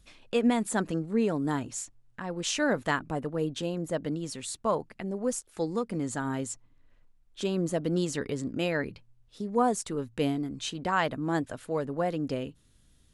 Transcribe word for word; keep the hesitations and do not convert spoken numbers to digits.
It meant something real nice. I was sure of that by the way James Ebenezer spoke and the wistful look in his eyes. James Ebenezer isn't married. He was to have been, and she died a month afore the wedding day.